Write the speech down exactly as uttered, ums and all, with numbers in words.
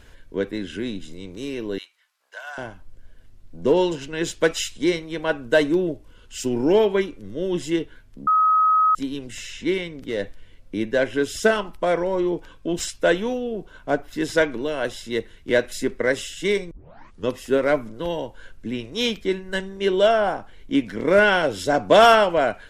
в этой жизни милой. Да, должное с почтением отдаю суровой музе и мщенья, и даже сам порою устаю от всесогласия и от всепрощения, но все равно пленительно мила игра, забава,